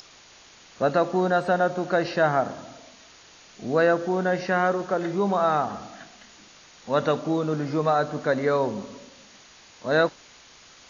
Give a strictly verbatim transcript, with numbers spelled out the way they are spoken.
فتكون سنة كالشهر، ويكون الشهر كالجمعة، وتكون الجمعة كاليوم، ويكون